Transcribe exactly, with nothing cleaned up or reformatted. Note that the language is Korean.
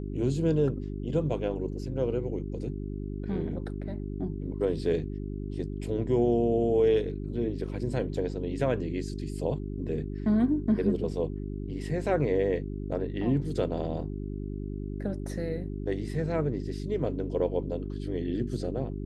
요즘에는 이런 방향으로도 생각을 해보고 있거든. 음, 그 어떡해? 응. 물론 이제 이게 종교를 이제 가진 사람 입장에서는 이상한 얘기일 수도 있어. 근데 응? 예를 들어서 이 세상에 나는 어, 일부잖아. 그렇지. 그러니까 이 세상은 이제 신이 만든 거라고 하면 나는 그 중에 일부잖아.